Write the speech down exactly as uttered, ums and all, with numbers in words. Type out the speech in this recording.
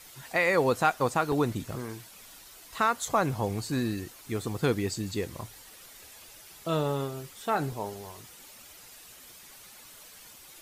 哎、欸、哎，我插我插个问题啊，嗯，他窜红是有什么特别事件吗？呃，窜红哦，